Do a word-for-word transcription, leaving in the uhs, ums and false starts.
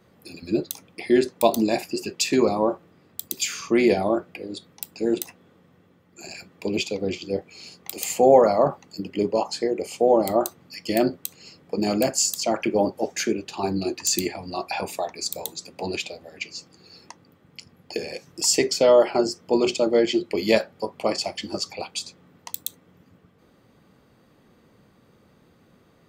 in a minute. Here's the bottom left is the two hour, the three hour. There's there's uh, bullish divergence there. The four hour in the blue box here. The four hour again. But now let's start to going up through the timeline to see how not, how far this goes. The bullish divergence. The, the six hour has bullish divergence, but yet but price action has collapsed.